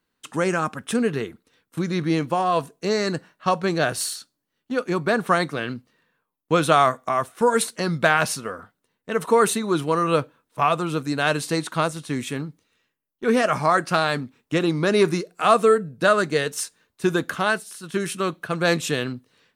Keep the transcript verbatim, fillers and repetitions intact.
great opportunity for you to be involved in helping us. You know, you know Ben Franklin was our, our first ambassador. And of course, he was one of the fathers of the United States Constitution. You know, he had a hard time getting many of the other delegates to the Constitutional Convention